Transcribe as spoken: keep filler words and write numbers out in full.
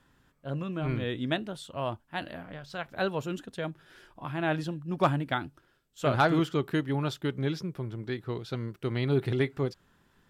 Jeg havde møde med mm. ham øh, i mandags, og han, jeg, jeg har sagt alle vores ønsker til ham, og han er ligesom, nu går han i gang. Så har vi husket at købe jonas skyt nielsen punktum d k, som domænet kan ligge på et